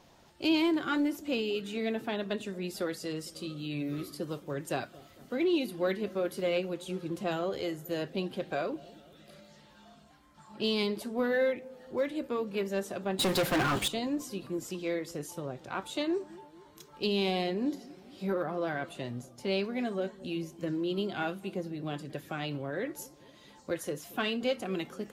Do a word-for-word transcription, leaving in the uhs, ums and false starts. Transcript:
And on this page, you're going to find a bunch of resources to use to look words up. We're going to use Word Hippo today, which you can tell is the pink hippo. And to Word, Word Hippo gives us a bunch of different options. So you can see here it says select option. And here are all our options. Today we're going to look use the meaning of, because we want to define words. Where it says find it, I'm going to click